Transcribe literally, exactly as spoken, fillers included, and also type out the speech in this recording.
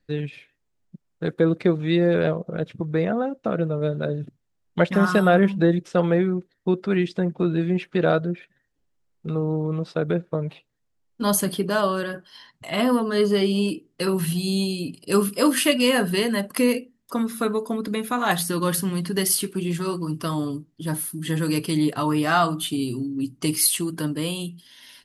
É, pelo que eu vi, é, é, tipo bem aleatório, na verdade. Mas tem os cenários Ah, dele que são meio futuristas, inclusive inspirados no, no Cyberpunk. nossa, que da hora. É, mas aí eu vi. Eu, eu cheguei a ver, né? Porque, como foi como tu bem falaste, eu gosto muito desse tipo de jogo. Então, já, já joguei aquele A Way Out, o It Takes Two também.